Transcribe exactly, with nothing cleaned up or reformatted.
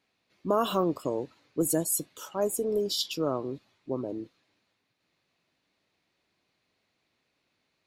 Ma Hunkel was a surprisingly strong woman.